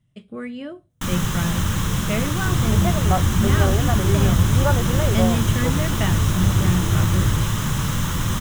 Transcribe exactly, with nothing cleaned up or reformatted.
Were you? They cried. Very well then. Now eat the egg. And they turned their backs on the grasshoppers.